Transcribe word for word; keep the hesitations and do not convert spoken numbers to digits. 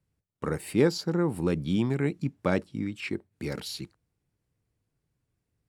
профессора Владимира Ипатьевича Персика.